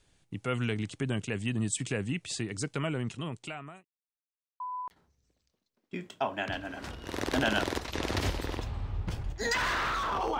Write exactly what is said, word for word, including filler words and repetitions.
ils peuvent l'équiper d'un clavier, d'un étui-clavier, puis c'est exactement le même créneau. Donc, clairement... Oh, non, non, non, non, non, non, non, non. No!